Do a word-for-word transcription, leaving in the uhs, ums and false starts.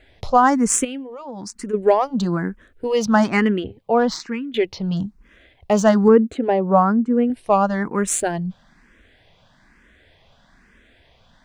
apply the same rules to the wrongdoer who is my enemy or a stranger to me, as I would to my wrongdoing father or son.